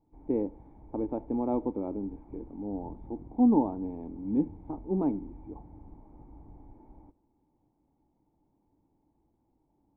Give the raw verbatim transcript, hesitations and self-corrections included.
して食べさせてもらうことがあるんですけれども、そこのはねめっさうまいんですよ。